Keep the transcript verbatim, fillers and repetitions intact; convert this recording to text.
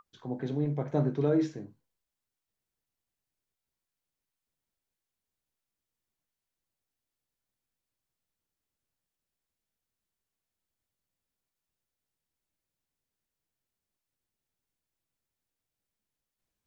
Es como que es muy impactante. ¿Tú la viste?